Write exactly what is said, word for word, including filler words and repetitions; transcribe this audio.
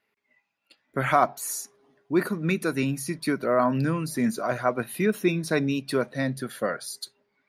Perhaps we could meet at the Institute around noon since I have a few things I need to attend to first.